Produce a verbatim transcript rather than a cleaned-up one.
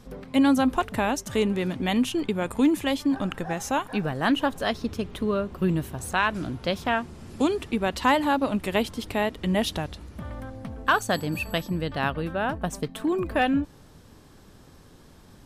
In unserem Podcast reden wir mit Menschen über Grünflächen und Gewässer, über Landschaftsarchitektur, grüne Fassaden und Dächer und über Teilhabe und Gerechtigkeit in der Stadt. Außerdem sprechen wir darüber, was wir tun können,